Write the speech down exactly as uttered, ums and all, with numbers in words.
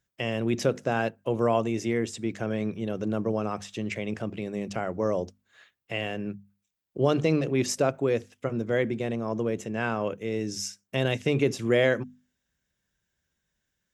And we took that over all these years to becoming, you know, the number one oxygen training company in the entire world. And one thing that we've stuck with from the very beginning all the way to now is, and I think it's rare,